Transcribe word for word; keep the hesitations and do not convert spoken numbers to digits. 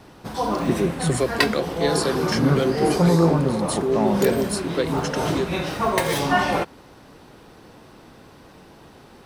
So verbot auch er seinen Schülern die freie Komposition, während sie bei ihm studierten.